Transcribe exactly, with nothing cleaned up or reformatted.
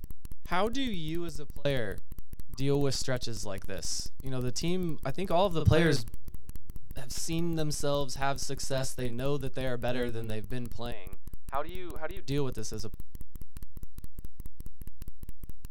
how do you as a player deal with stretches like this? You know, the team, I think all of the players have seen themselves have success. They know that they are better than they've been playing. How do you how do you deal with this as a